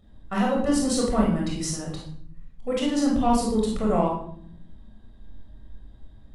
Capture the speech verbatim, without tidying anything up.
"I have a business appointment," he said, "which it is impossible to put off.